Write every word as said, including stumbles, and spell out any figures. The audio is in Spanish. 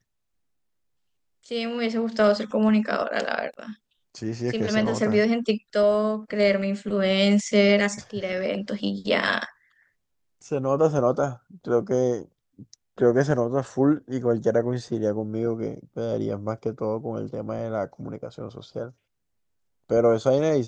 Sí, me hubiese gustado ser comunicadora, la verdad. Sí, sí, es que se Simplemente hacer nota. videos en TikTok, creerme influencer, asistir a eventos y ya. Se nota, se nota. Creo que, creo que se nota full y cualquiera coincidiría conmigo que quedarías más que todo con el tema de la comunicación social. Pero esa vaina de